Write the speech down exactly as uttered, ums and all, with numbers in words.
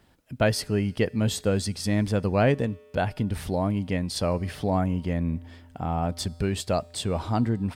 basically get most of those exams out of the way, then back into flying again. So I'll be flying again uh, to boost up to one hundred